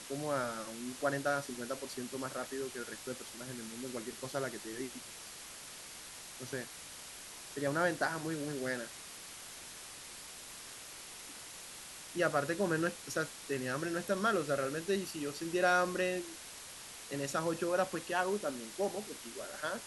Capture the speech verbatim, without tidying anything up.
como a un cuarenta a cincuenta por ciento más rápido que el resto de personas en el mundo en cualquier cosa a la que te dediques. No sé, sería una ventaja muy muy buena. Y aparte comer, no es, o sea, tener hambre no es tan malo, o sea, realmente si yo sintiera hambre en esas ocho horas, pues ¿qué hago? También como, porque igual, ajá,